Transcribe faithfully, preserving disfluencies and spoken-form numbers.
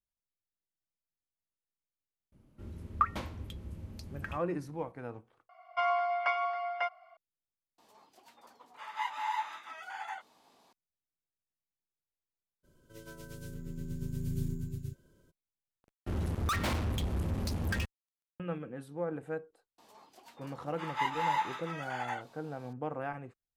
من حوالي اسبوع كده يا دكتور. كنا من الاسبوع اللي فات، كنا خرجنا كلنا وكلنا كلنا من بره يعني